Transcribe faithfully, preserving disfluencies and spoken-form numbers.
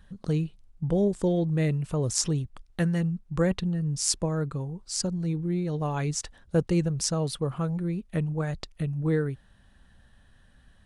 Both old men fell asleep, and then Breton and Spargo suddenly realized that they themselves were hungry and wet and weary.